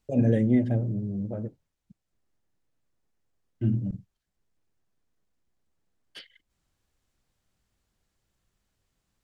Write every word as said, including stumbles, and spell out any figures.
คนอะไรเงี้ยครับอืมก็อืม